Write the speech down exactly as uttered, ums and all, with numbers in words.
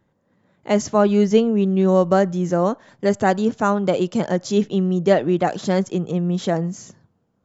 as for using renewable diesel the study found that it can achieve immediate reductions in emissions